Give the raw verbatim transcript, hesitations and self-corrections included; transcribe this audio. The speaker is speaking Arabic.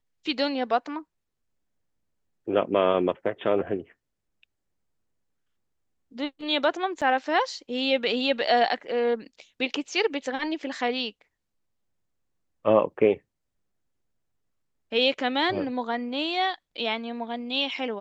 في دنيا بطمة. لا، ما ما سمعتش عنها دي. دنيا بطمة متعرفهاش؟ هي ب... هي ب... آه، أك- آه، بالكتير بتغني في الخليج. اه، اوكي. هي آه. كمان مغنية، يعني مغنية حلوة.